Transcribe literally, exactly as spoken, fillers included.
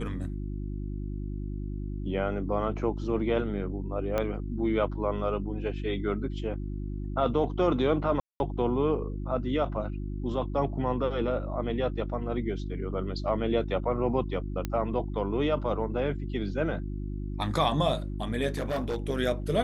ben. Yani bana çok zor gelmiyor bunlar ya. Bu yapılanları bunca şey gördükçe. Ha doktor diyorsun, tamam, doktorluğu hadi yapar. Uzaktan kumandayla ameliyat yapanları gösteriyorlar. Mesela ameliyat yapan robot yaptılar. Tamam, doktorluğu yapar. Onda hemfikiriz değil mi? Kanka ama ameliyat yapan doktor yaptılar.